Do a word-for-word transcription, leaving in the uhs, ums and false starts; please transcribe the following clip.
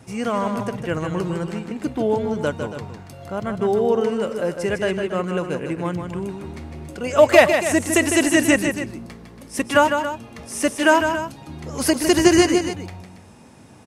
ഈ റാമ്പിൽ തട്ടിട്ടാണ് നമ്മൾ വീണത് എനിക്ക് തോന്നുന്നത് കേട്ടോ. കാരണം ഡോറ് ചില ടൈമിൽ കാണുന്നില്ല. Okay ready one two three okay set set set set set set set set set